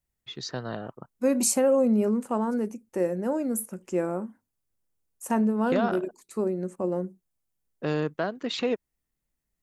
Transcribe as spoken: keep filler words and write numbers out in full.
Bir şey sen ayarla. Böyle bir şeyler oynayalım falan dedik de ne oynasak ya? Sende var mı Ya böyle kutu oyunu falan? e, ben de şey